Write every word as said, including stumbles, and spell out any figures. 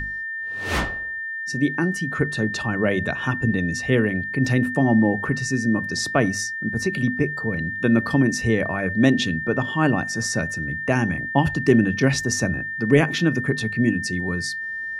So the anti-crypto tirade that happened in this hearing contained far more criticism of the space, and particularly Bitcoin, than the comments here I have mentioned, but the highlights are certainly damning. After Dimon addressed the Senate, the reaction of the crypto community was